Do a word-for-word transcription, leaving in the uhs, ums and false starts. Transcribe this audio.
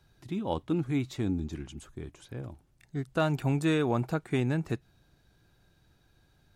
들이 어떤 회의체였는지를 좀 소개해 주세요. 일단 경제 원탁회의는 대